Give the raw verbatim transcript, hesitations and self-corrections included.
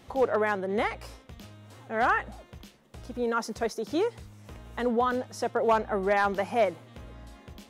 cord around the neck, all right? Keeping you nice and toasty here, and one separate one around the head.